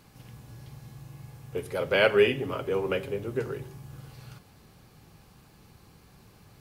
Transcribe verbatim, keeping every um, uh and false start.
But if you've got a bad read, you might be able to make it into a good read.